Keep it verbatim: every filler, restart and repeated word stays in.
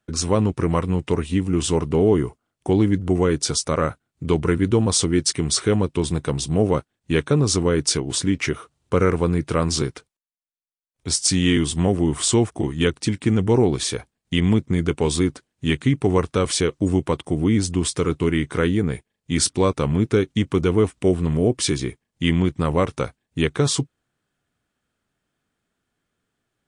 так звану примарну торгівлю з Ордою, коли відбувається стара, добре відома совєтським схематозникам змова, яка називається у слідчих «перерваний транзит». З цією змовою в Совку як тільки не боролися, і митний депозит, який повертався у випадку виїзду з території країни, і сплата мита і Пе Де Ве в повному обсязі, і митна варта, яка суп